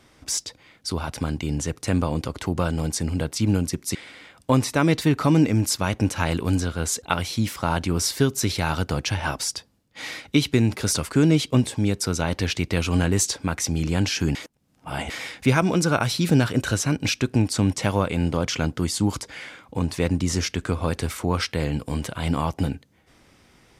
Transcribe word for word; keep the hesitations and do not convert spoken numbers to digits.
So hat man den September und Oktober neunzehnhundertsiebenundsiebzig. Und damit willkommen im zweiten Teil unseres Archivradios vierzig Jahre Deutscher Herbst. Ich bin Christoph König und mir zur Seite steht der Journalist Maximilian Schön. Wir haben unsere Archive nach interessanten Stücken zum Terror in Deutschland durchsucht und werden diese Stücke heute vorstellen und einordnen.